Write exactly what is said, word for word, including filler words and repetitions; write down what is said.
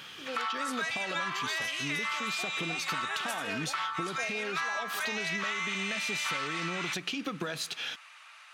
During the parliamentary session, literary supplements to the Times will appear as often as may be necessary in order to keep abreast